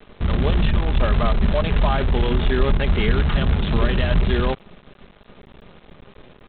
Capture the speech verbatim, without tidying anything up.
The wind chills are about twenty-five below zero. I think the air temp is right at zero.